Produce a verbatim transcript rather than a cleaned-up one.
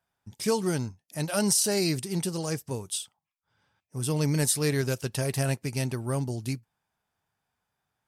children, and unsaved into the lifeboats. It was only minutes later that the Titanic began to rumble deep.